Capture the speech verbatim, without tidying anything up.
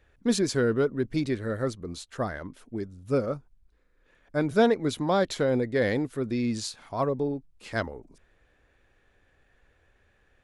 Missus Herbert repeated her husband's triumph with the, and then it was my turn again for these horrible camels.